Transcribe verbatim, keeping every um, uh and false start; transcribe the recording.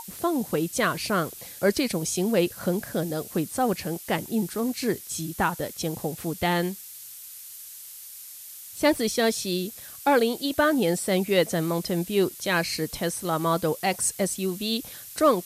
放回架上，而这种行为很可能会造成感应装置极大的监控负担。下次消息，二零一八年三月在 Mountain View 驾驶 Tesla Model X S U V 撞